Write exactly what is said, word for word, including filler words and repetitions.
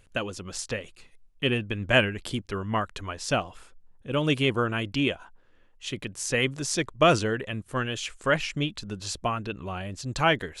That was a mistake. It had been better to keep the remark to myself. It only gave her an idea. She could save the sick buzzard and furnish fresh meat to the despondent lions and tigers.